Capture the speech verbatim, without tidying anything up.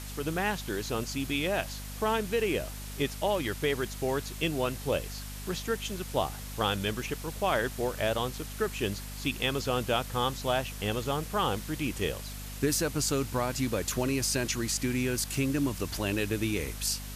for the Masters on C B S. Prime Video. It's all your favorite sports in one place. Restrictions apply. Prime membership required for add-on subscriptions. See Amazon.com slash Amazon Prime for details. This episode brought to you by twentieth Century Studios' Kingdom of the Planet of the Apes.